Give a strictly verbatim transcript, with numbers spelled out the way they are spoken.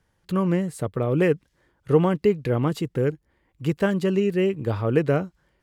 ᱨᱟᱢᱟᱱᱚᱛᱚᱢ ᱮ ᱥᱟᱯᱲᱟᱣ ᱞᱮᱫ romantic drama ᱪᱤᱛᱟᱹᱨ ᱜᱤᱛᱟᱧᱡᱚᱞᱤ ᱨᱮᱭ ᱜᱟᱦᱟᱣ ᱞᱮᱫᱟ ᱾